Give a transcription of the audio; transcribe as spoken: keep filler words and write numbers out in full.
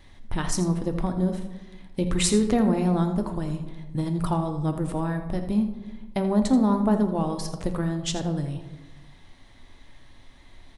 Passing over the Pont Neuf, they pursued their way along the quay, then called l'Abreuvoir Pépin, and went along by the walls of the Grand Châtelet.